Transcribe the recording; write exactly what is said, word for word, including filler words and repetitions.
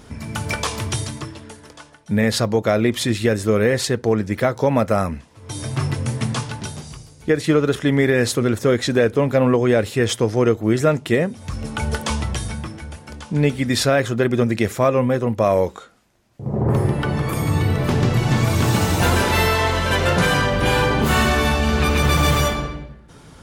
Νέες αποκαλύψεις για τις δωρεές σε πολιτικά κόμματα. Για τις χειρότερες πλημμύρες των τελευταίων εξήντα ετών κάνουν λόγο οι αρχές στο Βόρειο Κουίνσλαντ και νίκη της ΑΕΚ στο ντέρμπι των δικεφάλων με τον ΠΑΟΚ.